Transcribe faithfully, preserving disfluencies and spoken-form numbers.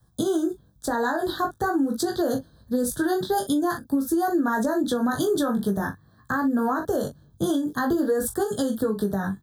ᱤᱧ ᱪᱟᱞᱟᱣᱮᱱ ᱦᱟᱯᱛᱟ ᱢᱩᱪᱟᱹᱫ ᱨᱮ ᱨᱮᱥᱴᱩᱨᱮᱱᱴ ᱨᱮ ᱤᱧᱟᱹᱜ ᱠᱩᱥᱤᱭᱟᱱ ᱢᱟᱸᱡᱟᱱ ᱡᱚᱢᱟᱜ ᱤᱧ ᱡᱚᱢ ᱠᱮᱫᱟ ᱟᱨ ᱱᱚᱶᱟᱛᱮ ᱤᱧ ᱟᱹᱰᱤ ᱨᱟᱹᱥᱠᱟᱹᱧ ᱟᱹᱭᱠᱟᱹᱣ ᱠᱮᱫᱟ ᱾